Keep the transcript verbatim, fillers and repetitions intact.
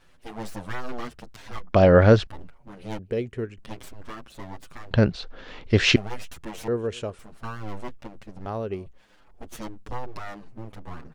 It was the very left attempt by her husband when he had begged her to take some drops of its contents if she wished to preserve herself from falling a victim to the malady which had pulled down Winterbourne.